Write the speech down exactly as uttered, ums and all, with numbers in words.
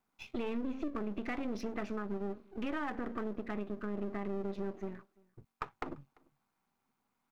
Lehenbizi politikaren ezintasuna dugu. Gero dator politikarekiko herritarren deslotzea.